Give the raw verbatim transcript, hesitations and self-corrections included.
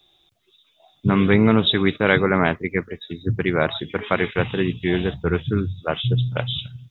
Non vengono seguite regole metriche precise per i versi per far riflettere di più il lettore sul verso espresso.